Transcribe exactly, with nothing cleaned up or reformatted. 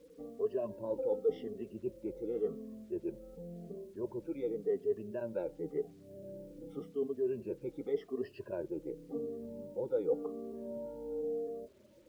Hocam paltomda şimdi gidip getiririm dedim. Yok otur yerinde cebinden ver dedi. Sustuğumu görünce peki beş kuruş çıkar dedi. O da yok.